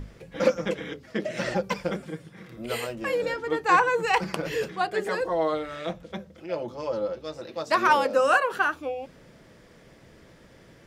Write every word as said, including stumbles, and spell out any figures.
Hij leeft het aangezet. Wat is het? Ik heb gewoon... Uh... Ik heb ook gehoord. Ik was er, ik was er. Dan gaan we door, we gaan gewoon...